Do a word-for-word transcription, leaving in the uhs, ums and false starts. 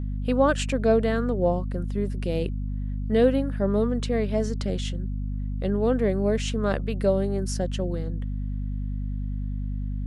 He watched her go down the walk and through the gate, noting her momentary hesitation and wondering where she might be going in such a wind.